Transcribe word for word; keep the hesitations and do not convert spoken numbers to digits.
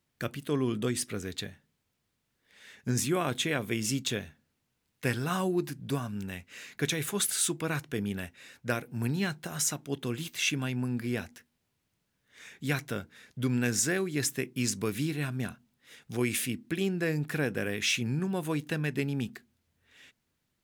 Capitolul doisprezece. În ziua aceea vei zice: Te laud, Doamne, căci ai fost supărat pe mine, dar mânia ta s-a potolit și m-ai mângâiat. Iată, Dumnezeu este izbăvirea mea. Voi fi plin de încredere și nu mă voi teme de nimic.